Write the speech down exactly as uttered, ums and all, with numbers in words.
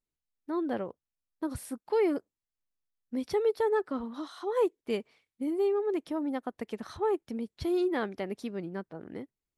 なんだろう。なんかすっごい、めちゃめちゃなんか、わハワイって全然今まで興味なかったけど、ハワイってめっちゃいいな、みたいな気分になったのね。